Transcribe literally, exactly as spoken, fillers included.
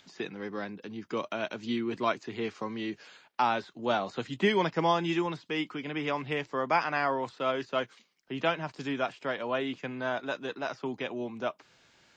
sit in the river end, and you've got uh, a view we'd like to hear from you as well. So if you do want to come on, you do want to speak, we're going to be on here for about an hour or so. So you don't have to do that straight away. You can uh, let the, let us all get warmed up